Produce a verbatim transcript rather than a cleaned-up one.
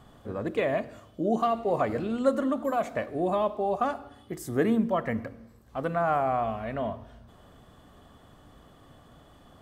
ಅದಕ್ಕೆ ಊಹಾಪೋಹ ಎಲ್ಲದರಲ್ಲೂ ಕೂಡ ಅಷ್ಟೇ, ಊಹಾಪೋಹ ಇಟ್ಸ್ ವೆರಿ ಇಂಪಾರ್ಟೆಂಟ್. ಅದನ್ನು ಏನೋ